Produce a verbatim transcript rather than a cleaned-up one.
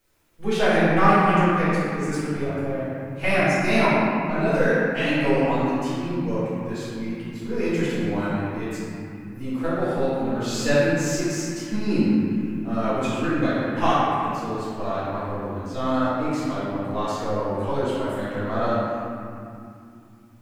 Wish I had nine hundred picks because this would be up there. Hands down. Another angle on the team book this week is a really interesting one. It's The Incredible Hulk number seven sixteen, uh, which is written by Greg Pak, with pencils by Manuel Manzana, inks by Juan Velasco, colors by Frank D'Armata.